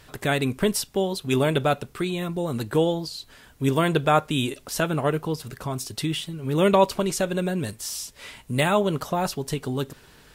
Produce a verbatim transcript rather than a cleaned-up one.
The guiding principles, we learned about the preamble and the goals, we learned about the seven articles of the Constitution, and we learned all twenty-seven amendments. Now in class we'll take a look